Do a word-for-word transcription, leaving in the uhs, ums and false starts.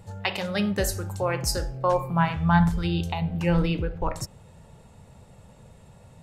I can link this report to both my monthly and yearly reports.